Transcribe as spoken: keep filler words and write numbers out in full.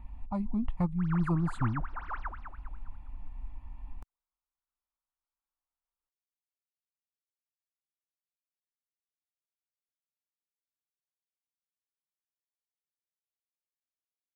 I won't have you use a listener.